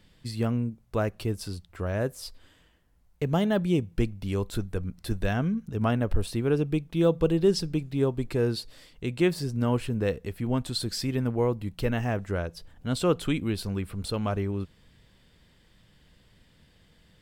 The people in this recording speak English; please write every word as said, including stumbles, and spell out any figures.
these young black kids' dreads, it might not be a big deal to them. To them, they might not perceive it as a big deal, but it is a big deal because it gives this notion that if you want to succeed in the world, you cannot have dreads. And I saw a tweet recently from somebody who was